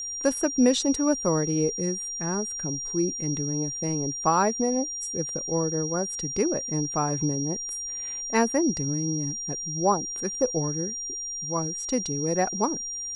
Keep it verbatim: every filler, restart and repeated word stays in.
The submission to authority is as complete in doing a thing in five minutes, if the order was to do it in five minutes, as in doing it at once, if the order was to do it at once.